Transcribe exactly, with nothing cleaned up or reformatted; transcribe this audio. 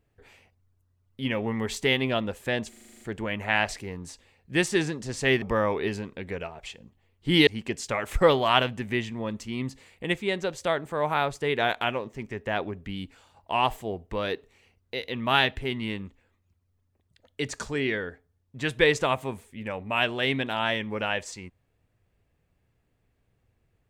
you know, when we're standing on the fence for Dwayne Haskins, this isn't to say that Burrow isn't a good option. He he could start for a lot of Division One teams, and if he ends up starting for Ohio State, I, I don't think that that would be awful. But in my opinion, it's clear, just based off of, you know, my layman eye and what I've seen,